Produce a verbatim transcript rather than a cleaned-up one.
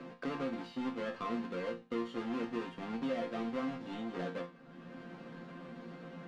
哥德里希和唐伍德都是乐队从第二张专辑以来的